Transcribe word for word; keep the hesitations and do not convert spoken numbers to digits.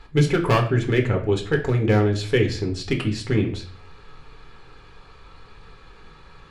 Mister Crocker's makeup was trickling down his face in sticky streams.